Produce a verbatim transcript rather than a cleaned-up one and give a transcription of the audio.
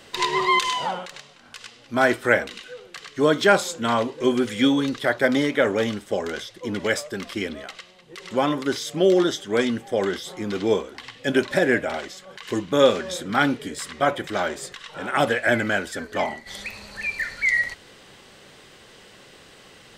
My friend, you are just now overviewing Kakamega rainforest in western Kenya, one of the smallest rainforests in the world, and a paradise for birds, monkeys, butterflies, and other animals and plants.